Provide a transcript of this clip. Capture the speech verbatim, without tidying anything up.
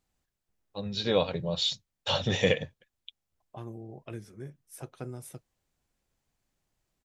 感じではありましたね。あの、あれですよね。魚さ、